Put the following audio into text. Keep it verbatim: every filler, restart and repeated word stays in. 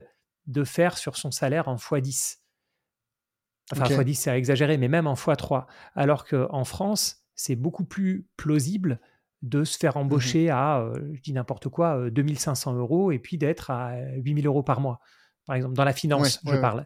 de faire sur son salaire en fois dix. Enfin, okay. fois dix, c'est exagéré, mais même en fois trois. Alors qu'en France, c'est beaucoup plus plausible de se faire embaucher mmh. à, euh, je dis n'importe quoi, euh, deux mille cinq cents euros et puis d'être à huit mille euros par mois. Par exemple, dans la finance, ouais, je ouais, parle. Ouais.